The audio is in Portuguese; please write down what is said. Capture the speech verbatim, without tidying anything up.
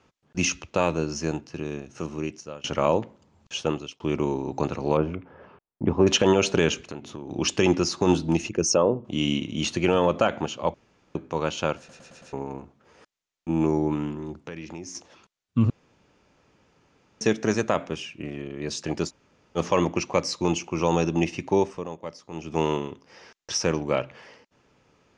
disputadas entre favoritos à geral. Estamos a excluir o contrarrelógio. E o Roglic ganhou os três, portanto, os trinta segundos de bonificação, e, e isto aqui não é um ataque, mas ao que o Pogačar no, no Paris-Nice, uhum. ser três etapas, e esses trinta segundos, da forma que os quatro segundos que o João Almeida bonificou, foram quatro segundos de um terceiro lugar.